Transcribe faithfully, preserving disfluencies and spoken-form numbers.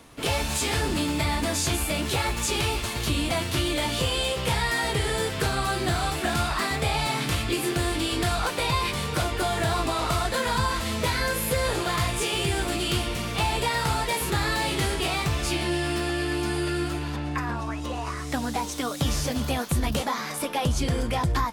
みんなの視線キャッチ、キラキラ光るこのフロアでリズムに乗って心も踊ろう。ダンスは自由に笑顔でスマイルゲッチュー。友達と一緒に手をつなげば世界中がパーティー